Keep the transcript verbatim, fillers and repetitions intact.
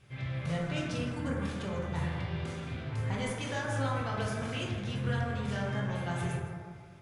dan P J Gubernur Jawa Tengah. Hanya sekitar selama lima belas menit, Gibran meninggalkan lokasi